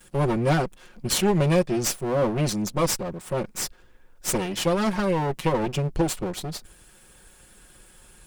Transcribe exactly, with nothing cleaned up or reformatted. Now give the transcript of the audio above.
More than that, Monsieur Manette is, for all reasons, best out of France. Say, shall I hire a carriage and post-horses?"